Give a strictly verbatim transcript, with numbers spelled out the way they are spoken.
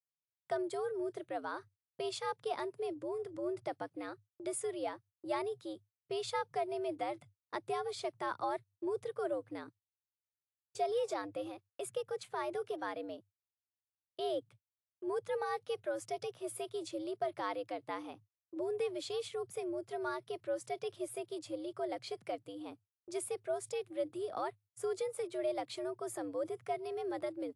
कमजोर मूत्र प्रवाह, पेशाब के अंत में बूंद बूंद टपकना, डिसूरिया यानी कि पेशाब करने में दर्द, अत्यावश्यकता और मूत्र को रोकना। चलिए जानते हैं इसके कुछ फायदों के बारे में। एक, मूत्रमार्ग के प्रोस्टेटिक हिस्से की झिल्ली पर कार्य करता है। बूंदें विशेष रूप से मूत्रमार्ग के प्रोस्टेटिक हिस्से की झिल्ली को लक्षित करती हैं, जिससे प्रोस्टेट वृद्धि और सूजन से जुड़े लक्षणों को संबोधित करने में मदद मिलती है।